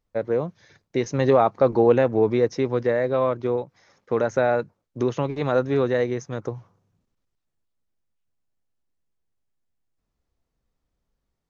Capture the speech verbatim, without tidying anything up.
कर रहे हो, तो इसमें जो आपका गोल है वो भी अचीव हो जाएगा, और जो थोड़ा सा दूसरों की मदद भी हो जाएगी इसमें तो।